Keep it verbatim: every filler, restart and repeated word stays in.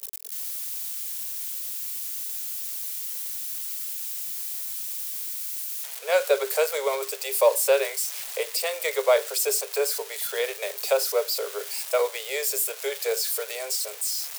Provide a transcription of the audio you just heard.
Note that because we went with the default settings, a ten gigabyte persistent disk will be created named Test Web Server that will be used as the boot disk for the instance.